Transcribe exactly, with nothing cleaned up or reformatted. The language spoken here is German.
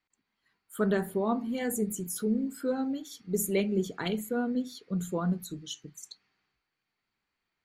Von der Form her sind sie zungenförmig bis länglich-eiförmig und vorne zugespitzt.